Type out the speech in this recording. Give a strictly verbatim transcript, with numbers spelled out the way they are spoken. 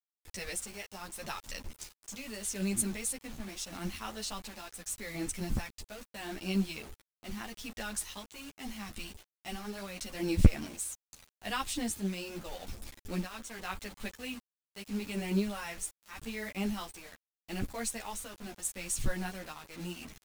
is to get dogs adopted. To do this, you'll need some basic information on how the shelter dog's experience can affect both them and you, and how to keep dogs healthy and happy and on their way to their new families. Adoption is the main goal. When dogs are adopted quickly, they can begin their new lives happier and healthier, and of course they also open up a space for another dog in need.